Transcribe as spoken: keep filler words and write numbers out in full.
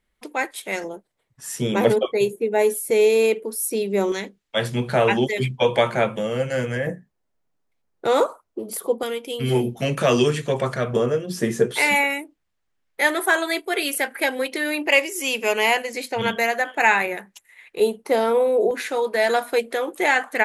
do Coachella, Sim, mas mas, não sei se vai ser possível, né? mas no calor Até... de Copacabana, né? Hã? Desculpa, eu não No, entendi. com o calor de Copacabana, não sei se é possível. É, eu não falo nem por isso, é porque é muito imprevisível, né? Eles estão na beira da praia. Então, o show dela foi tão teatral.